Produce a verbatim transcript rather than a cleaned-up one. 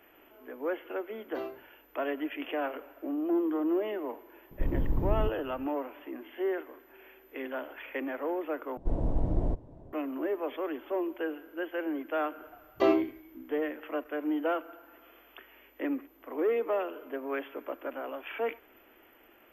de vuestra vida para edificar un mundo nuevo en el cual el amor sincero y la generosa con nuevos horizontes de serenidad y de fraternidad, en prueba de vuestro paternal afecto